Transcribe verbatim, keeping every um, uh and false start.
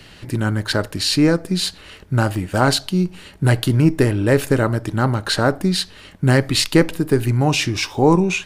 την ανεξαρτησία της, να διδάσκει, να κινείται ελεύθερα με την άμαξά της, να επισκέπτεται δημόσιους χώρους